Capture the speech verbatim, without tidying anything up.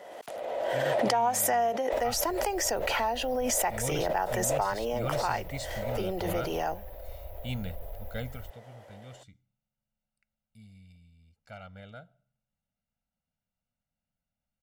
Daw said, "There's something so casually sexy about this Bonnie and Clyde themed video." Είναι ο καλύτερος τρόπος να τελειώσει η καραμέλα